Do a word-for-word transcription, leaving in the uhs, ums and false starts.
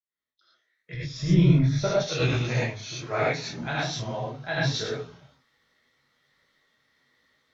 It seems such little things, right? And small and silly.